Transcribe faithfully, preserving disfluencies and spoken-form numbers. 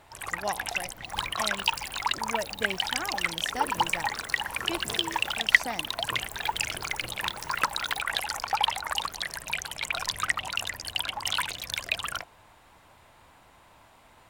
the walls, right? And what they found in the study is that fifty percent